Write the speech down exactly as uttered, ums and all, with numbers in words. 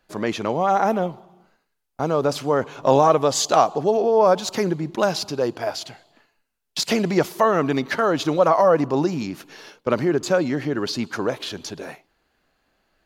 Information. Oh, I know. I know that's where a lot of us stop. Whoa, whoa, whoa, I just came to be blessed today, Pastor. Just came to be affirmed and encouraged in what I already believe. But I'm here to tell you, you're here to receive correction today.